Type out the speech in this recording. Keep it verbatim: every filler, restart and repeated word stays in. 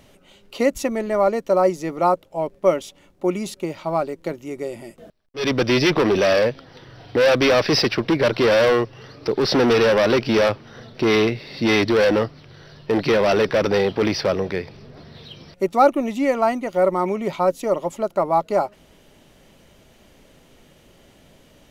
खेत से मिलने वाले तलाई जेवरात और पर्स पुलिस के हवाले कर दिए गए हैं। मेरी भतीजी को मिला है, मैं अभी ऑफिस से छुट्टी करके आया हूँ, तो उसने मेरे हवाले किया कि ये जो है ना इनके हवाले कर दें पुलिस वालों के। इतवार को निजी एयरलाइन के गैर मामूली हादसे और गफलत का वाक़या